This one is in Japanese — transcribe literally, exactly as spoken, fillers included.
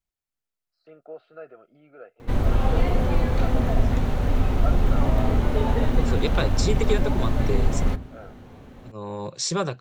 進行しないでもいいぐらいそうやっぱり人的なとこもあって、その、うん、あの柴田